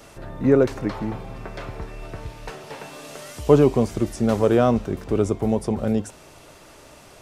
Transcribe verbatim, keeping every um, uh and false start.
i elektryki. Podział konstrukcji na warianty, które za pomocą N X